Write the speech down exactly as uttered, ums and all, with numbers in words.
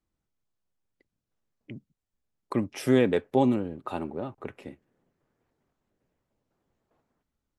그럼 주에 몇 번을 가는 거야? 그렇게.